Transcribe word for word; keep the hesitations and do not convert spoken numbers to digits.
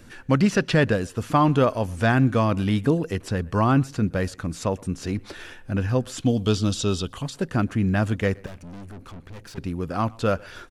Modisa Cheda is the founder of Vanguard Legal. It's a Bryanston-based consultancy, and it helps small businesses across the country navigate that legal complexity without uh,